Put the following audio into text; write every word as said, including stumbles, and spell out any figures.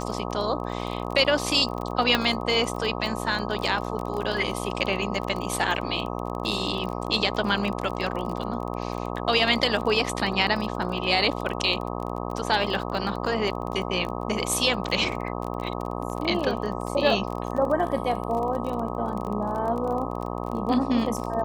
gastos y todo, pero sí, obviamente estoy pensando ya a futuro de si querer independizarme y, y ya tomar mi propio rumbo, ¿no? Obviamente los voy a extrañar a mis familiares porque, tú sabes, los conozco desde, desde, desde siempre. Sí, entonces sí. Lo bueno es que te apoyo, he estado a tu lado y bueno, uh-huh. que se pueda